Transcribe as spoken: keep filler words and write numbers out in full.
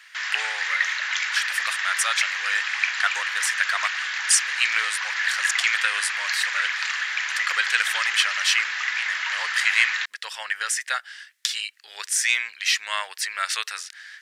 פה שיתוף אותך מהצד, שאני רואה כאן באוניברסיטה כמה צמאים ליוזמות, מחזקים את היוזמות, זאת אומרת, אתה מקבל טלפונים של אנשים, הנה, מאוד בכירים בתוך האוניברסיטה, כי רוצים לשמוע, רוצים לעשות, אז